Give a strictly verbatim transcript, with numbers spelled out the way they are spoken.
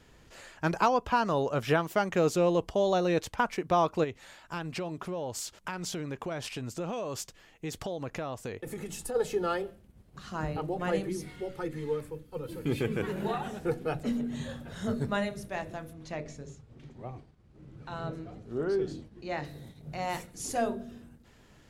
And our panel of Gianfranco Zola, Paul Elliott, Patrick Barclay and John Cross answering the questions. The host is Paul McCarthy. If you could just tell us your name. Hi, and what my paper name's... You, what paper you work for? Oh, no, sorry. What? My name's Beth. I'm from Texas. Wow. Um, really? Yeah. Uh, so...